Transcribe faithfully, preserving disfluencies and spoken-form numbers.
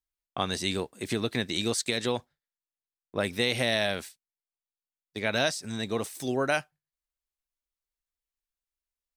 on this Eagle. If you're looking at the Eagles schedule, like they have, they got us, and then they go to Florida.